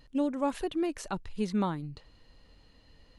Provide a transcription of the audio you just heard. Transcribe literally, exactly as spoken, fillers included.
Lord Rufford makes up his mind.